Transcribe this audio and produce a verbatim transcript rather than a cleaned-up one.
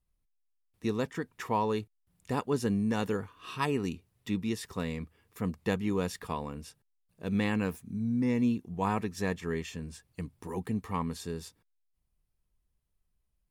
The electric trolley, that was another highly dubious claim from W S Collins, a man of many wild exaggerations and broken promises.